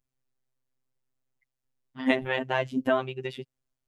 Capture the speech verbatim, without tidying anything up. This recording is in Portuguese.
É verdade, então, amigo, deixa eu